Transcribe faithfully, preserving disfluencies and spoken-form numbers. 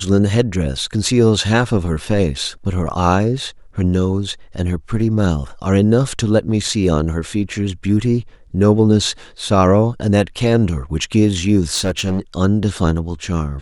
muslin headdress conceals half of her face, but her eyes, her nose, and her pretty mouth are enough to let me see on her features beauty, nobleness, sorrow, and that candor which gives youth such an undefinable charm.